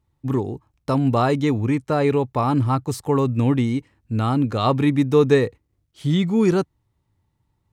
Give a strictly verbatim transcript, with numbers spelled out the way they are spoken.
ಒಬ್ರು ತಮ್ ಬಾಯ್ಗೆ ಉರಿತಾ ಇರೋ ಪಾನ್ ಹಾಕುಸ್ಕೊಳೋದ್ ನೋಡಿ ನಾನ್ ಗಾಬ್ರಿ ಬಿದ್ದೋದೆ. ಹೀಗೂ ಇರತ್ತಾ?!